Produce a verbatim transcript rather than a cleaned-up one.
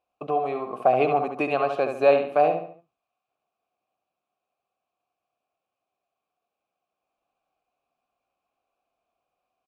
خدهم يفهمهم الدنيا ماشيه ازاي، فاهم؟